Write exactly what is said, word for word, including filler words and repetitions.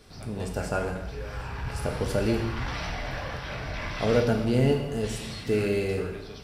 en esta saga que está por salir. Ahora también este